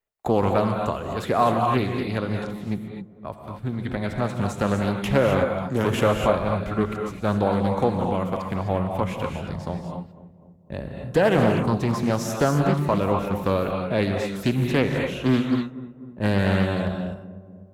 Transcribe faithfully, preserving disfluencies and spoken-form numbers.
går och väntar. Jag ska aldrig i hela mitt, mitt ja, hur mycket pengar som helst kunna ställa mig i en kö för att köpa en produkt den dagen den kommer bara för att kunna ha den först eller någonting sånt. Däremot, någonting som jag ständigt faller offer för är just filmtrailers. Mm. Eh,